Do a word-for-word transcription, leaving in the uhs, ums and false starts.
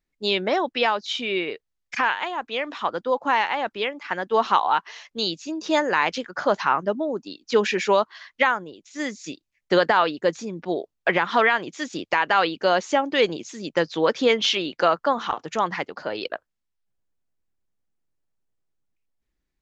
你没有必要去看，哎呀，别人跑得多快，哎呀，别人弹得多好啊。你今天来这个课堂的目的就是说，让你自己得到一个进步，然后让你自己达到一个相对你自己的昨天是一个更好的状态就可以了。